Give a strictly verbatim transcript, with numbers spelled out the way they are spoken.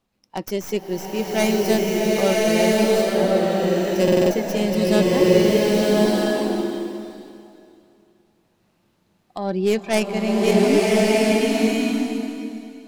अच्छे से crispy fry हो जाती है और कलर से चेंज हो जाता है। और ये फ्राई करेंगे हम